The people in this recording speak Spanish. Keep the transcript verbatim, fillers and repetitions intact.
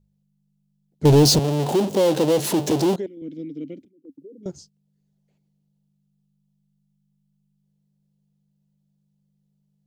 Pero eso no es mi culpa, capaz fuiste tú que lo guardó en otra parte, no te acuerdas.